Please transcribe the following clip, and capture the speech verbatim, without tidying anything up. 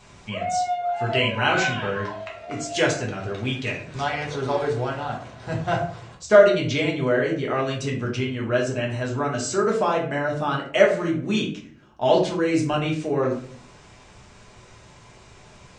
For Dane Rauschenberg, it's just another weekend. My answer is always, why not? Starting in January, the Arlington, Virginia resident has run a certified marathon every week, all to raise money for